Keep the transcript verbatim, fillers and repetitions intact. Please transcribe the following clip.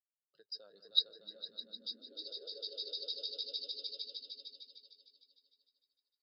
apprezzare questa vita.